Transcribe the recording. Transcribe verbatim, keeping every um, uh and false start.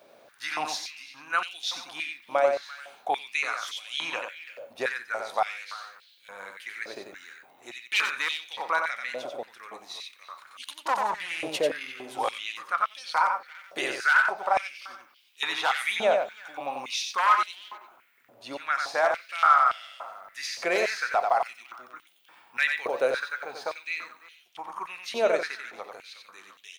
de não, não conseguir mais conter a sua ira diante das vaias uh, que recebia. Ele perdeu completamente o controle de si próprio. E como estava o ambiente ali? O ambiente estava pesado. Pesado para Chuchu. Ele já vinha com um histórico de uma certa descrença da parte do público na importância da canção dele. O público não tinha recebido a canção dele bem.